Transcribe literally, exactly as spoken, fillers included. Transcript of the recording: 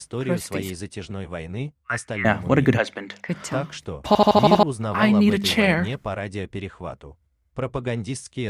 историю своей затяжной войны остальному миру. Так что мир узнавал об этой войне по радиоперехвату. Пропагандистские